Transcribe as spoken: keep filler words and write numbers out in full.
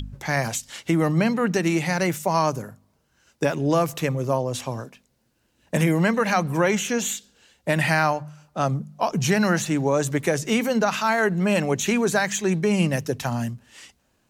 past. He remembered that he had a father that loved him with all his heart. And he remembered how gracious and how um, generous he was, because even the hired men, which he was actually being at the time,